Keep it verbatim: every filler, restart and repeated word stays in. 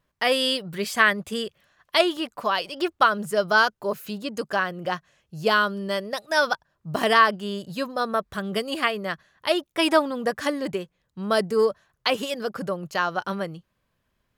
ꯑꯩ ꯕ꯭ꯔꯤꯁꯥꯟꯊꯤ, ꯑꯩꯒꯤ ꯈ꯭ꯋꯥꯏꯗꯒꯤ ꯄꯥꯝꯖꯕ ꯀꯣꯐꯤꯒꯤ ꯗꯨꯀꯥꯟꯒ ꯌꯥꯝꯅ ꯅꯛꯅꯕ ꯚꯥꯔꯥꯒꯤ ꯌꯨꯝ ꯑꯃ ꯐꯪꯒꯅꯤ ꯍꯥꯏꯅ ꯑꯩ ꯀꯩꯗꯧꯅꯨꯡꯗ ꯈꯜꯂꯨꯗꯦ, ꯃꯗꯨ ꯑꯍꯦꯟꯕ ꯈꯨꯗꯣꯡꯆꯥꯕ ꯑꯃꯅꯤ꯫